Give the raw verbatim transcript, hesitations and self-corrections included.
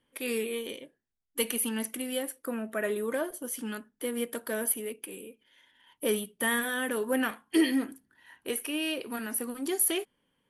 que de que si no escribías como para libros o si no te había tocado así de que editar o bueno, es que, bueno, según yo sé.